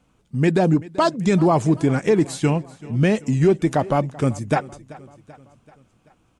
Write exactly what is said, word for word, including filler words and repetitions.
Mesdames, yo pas de droit voter dans l'élection, mais yo te capable candidat.